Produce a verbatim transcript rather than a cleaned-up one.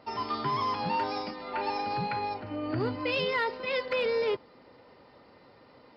पिया से दिल